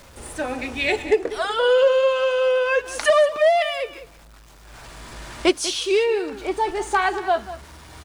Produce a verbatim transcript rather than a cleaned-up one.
Song again. Oh, it's so big! It's huge! It's like the size of a